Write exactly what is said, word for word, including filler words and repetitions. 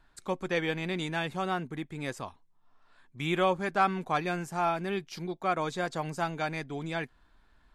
스코프 대변인은 이날 현안 브리핑에서 미러 회담 관련 사안을 중국과 러시아 정상 간에 논의할